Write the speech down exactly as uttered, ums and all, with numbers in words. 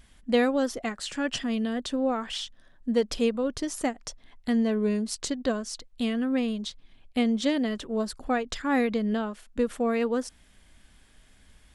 There was extra china to wash, the table to set, and the rooms to dust and arrange, and Janet was quite tired enough before it was